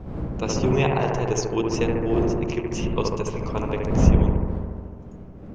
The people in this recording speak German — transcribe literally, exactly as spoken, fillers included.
Das junge Alter des Ozeanbodens ergibt sich aus dessen Konvektion.